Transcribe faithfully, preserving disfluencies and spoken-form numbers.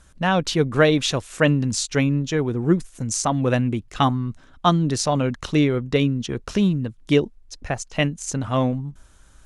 Now to your grave shall friend and stranger with ruth and son will then be come, undishonoured, clear of danger, clean of guilt, past hence and home.